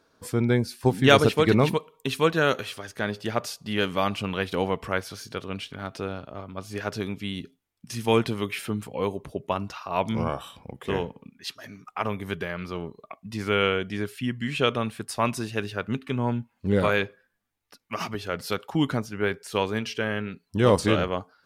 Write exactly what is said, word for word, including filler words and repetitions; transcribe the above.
für ein Dings. Fuffi, ja, aber ich wollte, ich, ich wollte ja, ich weiß gar nicht, die hat, die waren schon recht overpriced, was sie da drin stehen hatte. Also sie hatte irgendwie, sie wollte wirklich fünf Euro pro Band haben. Ach, okay. So, ich meine, I don't give a damn. So, diese, diese vier Bücher dann für zwanzig hätte ich halt mitgenommen, ja. weil habe ich halt, ist halt cool, kannst du dir zu Hause hinstellen. Ja, auf jeden Fall.